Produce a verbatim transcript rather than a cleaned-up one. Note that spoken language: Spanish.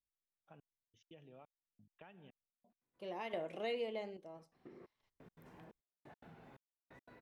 decías, le bajan caña. Claro, re violentos.